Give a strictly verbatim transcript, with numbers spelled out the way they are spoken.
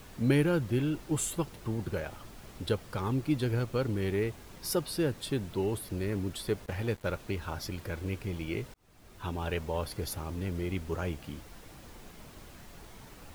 मेरा दिल उस वक्त टूट गया जब काम की जगह पर मेरे सबसे अच्छे दोस्त ने मुझसे पहले तरक्की हासिल करने के लिए हमारे बॉस के सामने मेरी बुराई की।